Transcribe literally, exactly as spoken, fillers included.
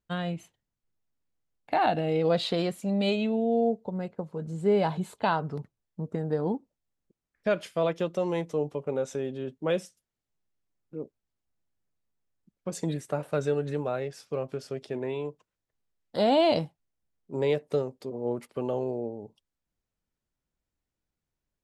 Mas, cara, eu achei assim meio, como é que eu vou dizer, arriscado, entendeu? Cara, te falar que eu também tô um pouco nessa aí de. Mas, eu- tipo assim, de estar fazendo demais por uma pessoa que nem, É, nem é tanto. Ou, tipo, não.